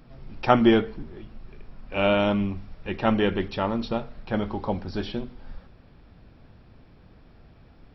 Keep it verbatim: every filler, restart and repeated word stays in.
It can be a, um, it can be a big challenge, that chemical composition.